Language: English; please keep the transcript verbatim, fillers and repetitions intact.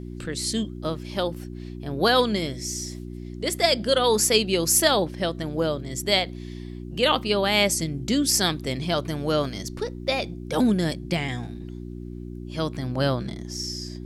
pursuit of health and wellness. This that good old save yourself health and wellness. That get off your ass and do something health and wellness. Put that donut down health and wellness.